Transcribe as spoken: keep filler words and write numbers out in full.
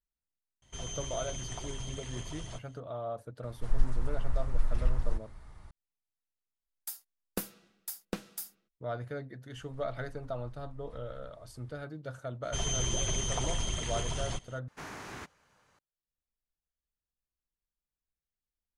وتطبق عليها دي سي تي ودي دبليو تي عشان تبقى في الترانسفورم موديل عشان تعرف تدخلها الوتر مارك. بعد كده تشوف بقى الحاجات اللي انت عملتها بلو... آه... قسمتها دي تدخل بقى فيها الوتر مارك، وبعد كده ترجع